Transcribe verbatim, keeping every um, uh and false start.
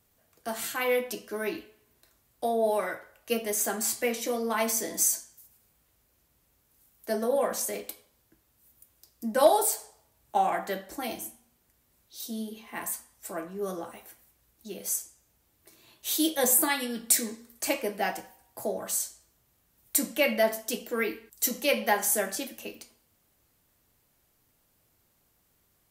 a higher degree or get some special license. The Lord said, those are the plans He has for your life. Yes, He assigned you to take that course, to get that degree, to get that certificate.